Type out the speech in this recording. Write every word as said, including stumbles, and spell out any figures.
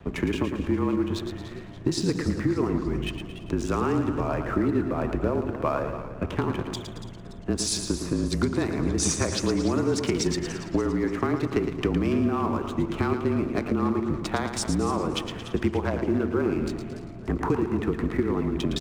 What traditional computer languages? This is a computer language designed by, created by, developed by accountants. It's, it's, it's a good thing. I mean, this is actually one of those cases where we are trying to take domain knowledge, the accounting and economic and tax knowledge that people have in their brains, and put it into a computer language and